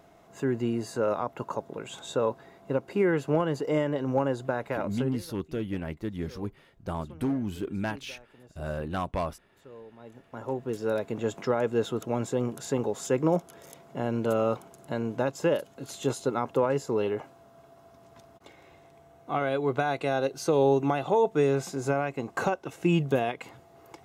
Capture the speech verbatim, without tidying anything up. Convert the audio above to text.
through these uh, optocouplers. So it appears one is in and one is back out. Minnesota United a joué dans douze matchs euh, l'an passé. So my my hope is that I can just drive this with one sing single signal, and uh, and that's it. It's just an opto isolator. All right, we're back at it. So my hope is is that I can cut the feedback